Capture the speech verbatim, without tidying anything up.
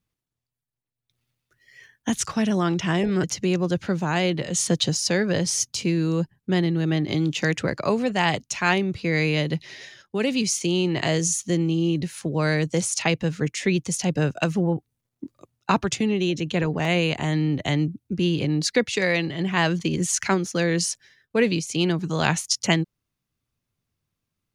That's quite a long time to be able to provide such a service to men and women in church work. Over that time period, what have you seen as the need for this type of retreat, this type of, of opportunity to get away and and be in Scripture and, and have these counselors? What have you seen over the last ten?